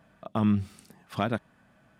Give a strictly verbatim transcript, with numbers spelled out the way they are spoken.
Am Freitag